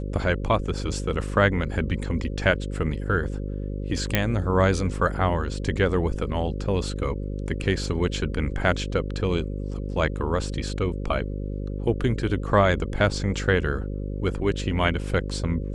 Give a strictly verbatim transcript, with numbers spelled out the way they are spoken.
the hypothesis that a fragment had become detached from the Earth, he scanned the horizon for hours together with an old telescope, the case of which had been patched up till it looked like a rusty stovepipe, hoping to descry the passing trader with which he might effect some